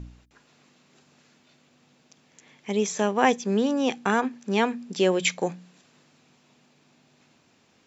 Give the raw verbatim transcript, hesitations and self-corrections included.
рисовать мини ам ням девочку